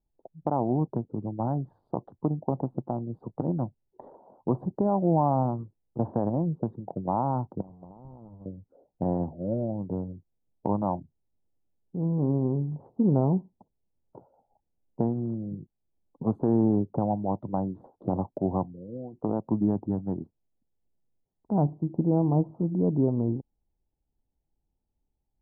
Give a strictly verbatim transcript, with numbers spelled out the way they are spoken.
comprar outra e tudo mais. Só que por enquanto você tá me suprindo. Você tem alguma preferência, assim, com marca, Yamaha, é, Honda, ou não? Hum, acho que não. Tem, você quer uma moto mais que ela corra muito, ou é pro dia a dia mesmo? Acho que queria mais pro dia a dia mesmo.